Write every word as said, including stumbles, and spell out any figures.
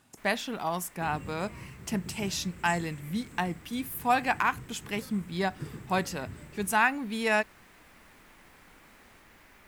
Special-Ausgabe Temptation Island V I P Folge acht besprechen wir heute. Ich würde sagen, wir